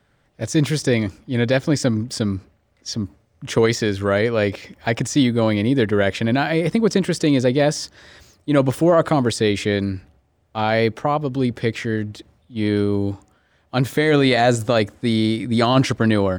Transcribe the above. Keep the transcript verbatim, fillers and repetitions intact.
That's interesting. You know, definitely some some some choices, right? Like I could see you going in either direction. And I, I think what's interesting is, I guess, you know, before our conversation, I probably pictured you unfairly as like the the entrepreneur,